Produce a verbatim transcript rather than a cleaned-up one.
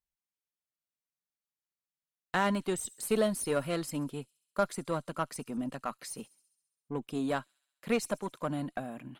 Äänitys Silensio Helsinki kaksituhattakaksikymmentäkaksi. Lukija Krista Putkonen Örn.